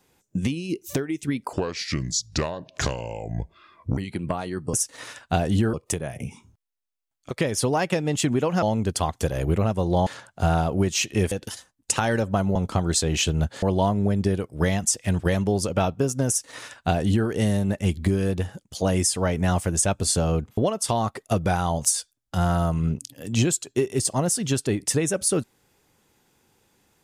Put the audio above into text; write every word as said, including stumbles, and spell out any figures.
the thirty-three questions dot com, where you can buy your books, uh, your book today. Okay, so like I mentioned, we don't have long to talk today. We don't have a long, uh, which if it tired of my long conversation or long-winded rants and rambles about business, uh, you're in a good place right now for this episode. I want to talk about um, just, it's honestly just a, today's episode